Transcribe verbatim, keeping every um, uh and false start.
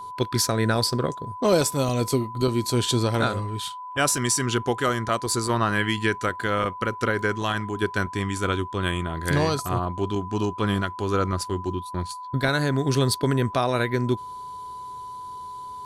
podpísali na osem rokov. No jasné, ale to, kto ví, co ešte zahrajú, víš. Ja si myslím, že pokiaľ im táto sezóna nevyjde, tak pred trade deadline bude ten tým vyzerať úplne inak, hej. No, a budú, budú úplne inak pozerať na svoju budúcnosť. K Anaheim už len spomeniem Paula Regendu,